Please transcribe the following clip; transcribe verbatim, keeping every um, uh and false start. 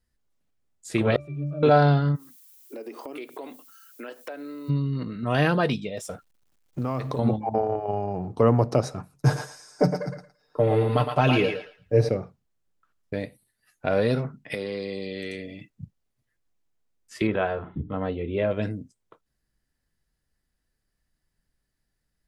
Sí, parece que esa es la. La Tijón. Que como, no es tan. No es amarilla esa. No, es como, como color mostaza. Como más pálida. Eso. Sí. A ver. Eh... Sí, la, la mayoría ven.